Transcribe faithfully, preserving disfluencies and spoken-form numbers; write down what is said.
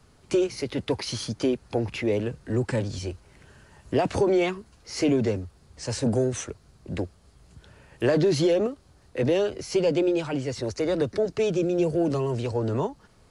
cette toxicité ponctuelle, localisée. La première, c'est l'œdème. Ça se gonfle d'eau. La deuxième, eh bien, c'est la déminéralisation, c'est-à-dire de pomper des minéraux dans l'environnement.